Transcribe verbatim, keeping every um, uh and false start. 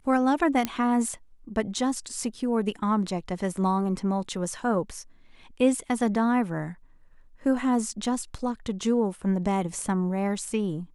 For a lover that has but just secured the object of his long and tumultuous hopes is as a diver who has just plucked a jewel from the bed of some rare sea.